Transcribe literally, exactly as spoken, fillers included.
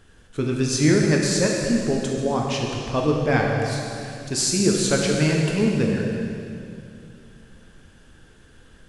For the vizier had set people to watch at the public baths to see if such a man came there.